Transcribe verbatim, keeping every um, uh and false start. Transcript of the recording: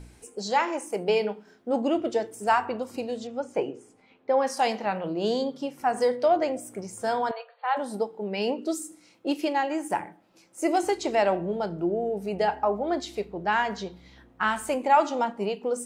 já receberam no grupo de WhatsApp do filho de vocês. Então é só entrar no link, fazer toda a inscrição, anexar os documentos e finalizar. Se você tiver alguma dúvida, alguma dificuldade, a central de matrículas